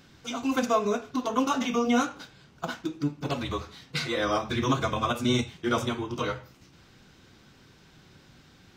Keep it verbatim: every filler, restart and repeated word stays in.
Ya aku ngefans banget, tutor dong kak dribblenya. Apa? Tutor dribble. Ya elah, dribble mah gampang banget nih. Yaudah langsung aku tutor ya.